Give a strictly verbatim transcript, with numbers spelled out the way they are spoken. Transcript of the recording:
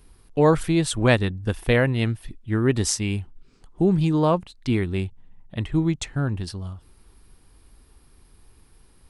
Orpheus wedded the fair nymph Eurydice, whom he loved dearly, and who returned his love.